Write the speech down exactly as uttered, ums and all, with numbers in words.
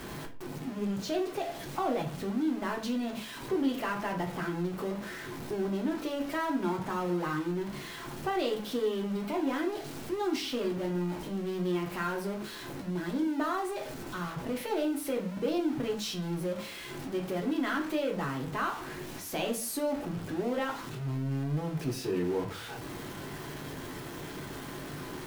Di recente ho letto un'indagine pubblicata da Tannico, un'enoteca nota online. Pare che gli italiani non scelgano i vini a caso, ma in base a preferenze ben precise, determinate da età, sesso, cultura. Non ti seguo.